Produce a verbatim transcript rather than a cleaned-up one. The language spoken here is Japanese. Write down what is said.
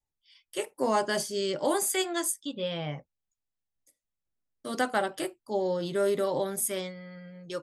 結構私、温泉が好きで、そう、だから結構いろいろ温泉旅